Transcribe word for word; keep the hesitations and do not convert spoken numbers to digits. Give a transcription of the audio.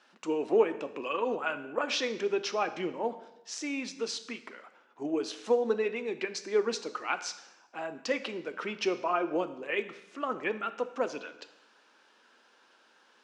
To avoid the blow, and rushing to the tribunal, seized the speaker, who was fulminating against the aristocrats, and taking the creature by one leg, flung him at the president.